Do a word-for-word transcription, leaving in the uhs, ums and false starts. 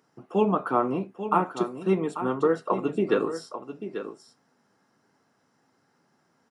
Paul McCartney, Paul active McCartney, famous members of the Beatles. Of the Beatles.